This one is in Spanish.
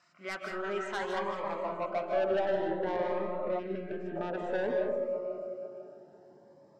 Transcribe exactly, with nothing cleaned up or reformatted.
La crudeza, digamos, de la convocatoria y no realmente sumarse.